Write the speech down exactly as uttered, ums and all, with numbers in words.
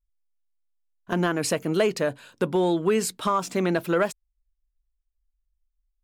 A nanosecond later, the ball whizzed past him in a fluorescent